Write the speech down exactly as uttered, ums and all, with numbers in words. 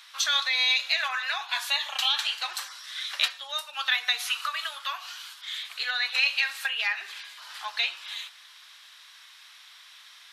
del horno hace ratito, estuvo como treinta y cinco minutos y lo dejé enfriar, ok.